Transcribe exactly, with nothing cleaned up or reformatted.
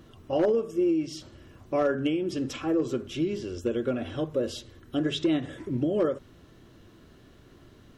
All of these are names and titles of Jesus that are going to help us understand more of